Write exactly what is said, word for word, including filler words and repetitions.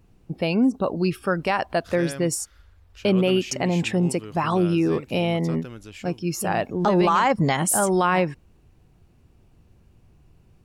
things, but we forget that there's this innate and intrinsic value in, like you said, living aliveness. Alive.